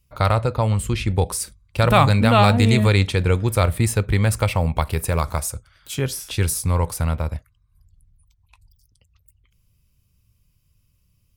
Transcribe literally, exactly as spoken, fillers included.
că arată ca un sushi box. Chiar da, mă gândeam da, la delivery e... ce drăguț ar fi să primesc așa un pachetel acasă. Cheers. Cheers, noroc, sănătate.